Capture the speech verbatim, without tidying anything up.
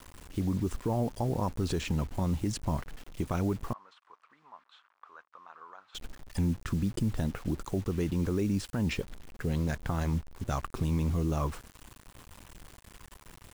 He would withdraw all opposition upon his part if I would promise for three months to let the matter rest, and to be content with cultivating the lady's friendship during that time without claiming her love.